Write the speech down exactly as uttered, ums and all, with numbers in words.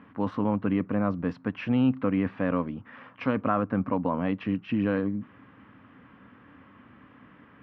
spôsobom, ktorý je pre nás bezpečný, ktorý je férový. Čo je práve ten problém. Hej? Či, čiže